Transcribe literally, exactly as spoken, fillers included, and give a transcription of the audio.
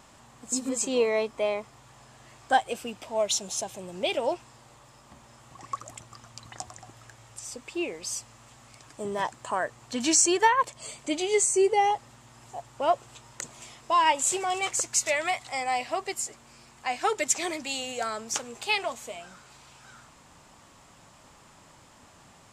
It's you visible. Can see it right there. But if we pour some stuff in the middle, it disappears in that part. Did you see that? Did you just see that? Well, bye. See my next experiment, and I hope it's, I hope it's gonna be um, some candle thing.